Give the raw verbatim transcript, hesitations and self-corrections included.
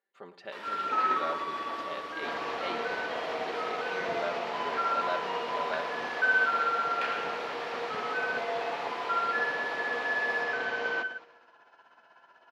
from ten, two thousand ten, eight, eight, eleven, eleven, eleven.